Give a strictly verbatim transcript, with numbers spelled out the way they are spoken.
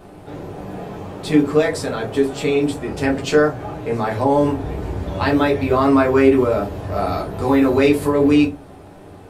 Two clicks and I've just changed the temperature in my home. I might be on my way to a, uh, going away for a week,